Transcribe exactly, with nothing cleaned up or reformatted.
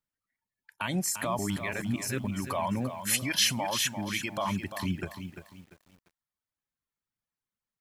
Einst gab es in Germise und Lugano vier schmalspurige Bahnbetriebe.